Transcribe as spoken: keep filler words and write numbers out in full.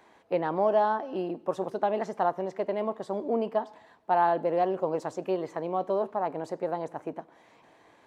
enamora, y por supuesto también las instalaciones que tenemos, que son únicas para albergar el congreso, así que les animo a todos para que no se pierdan esta cita.